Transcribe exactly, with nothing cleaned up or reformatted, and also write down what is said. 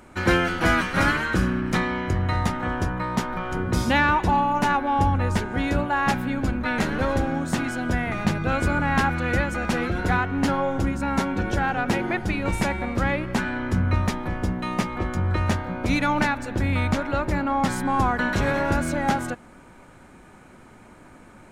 Now all I want is a real life human being knows he's a man who doesn't have to hesitate. Got no reason to try to make me feel second rate. He don't have to be good looking or smart, he just has to